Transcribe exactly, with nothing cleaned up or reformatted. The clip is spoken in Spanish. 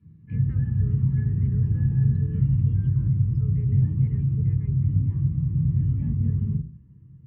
Es autor de numerosos estudios clínicos sobre la literatura gallega.